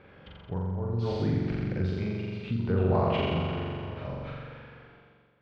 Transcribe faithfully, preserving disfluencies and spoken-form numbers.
or sleep, as angels keep their watch over you.